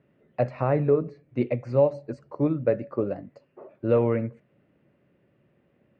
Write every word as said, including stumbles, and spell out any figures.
At high load, the exhaust is cooled by the coolant, lowering fuel efficiency.